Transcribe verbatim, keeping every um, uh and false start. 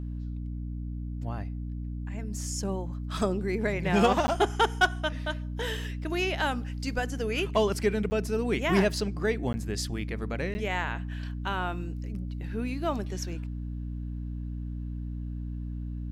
Why? I am so hungry right now. Can we um, do Buds of the Week? Oh, let's get into Buds of the Week. Yeah. We have some great ones this week, everybody. Yeah. Um, who are you going with this week?